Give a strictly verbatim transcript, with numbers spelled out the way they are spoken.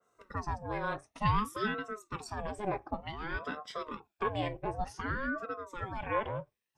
cosas nuevas que hacían esas personas de la comunidad aquí en Chile. También nos gustaban, tenemos algo muy raro.